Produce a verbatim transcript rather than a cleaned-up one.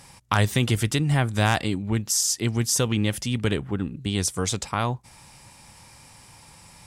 I think if it didn't have that, it would it would still be nifty, but it wouldn't be as versatile.